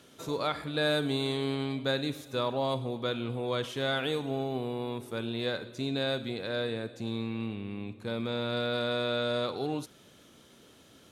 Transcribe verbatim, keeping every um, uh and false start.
أحلام بل افتراه بل هو شاعر فليأتنا بآية كما أرسل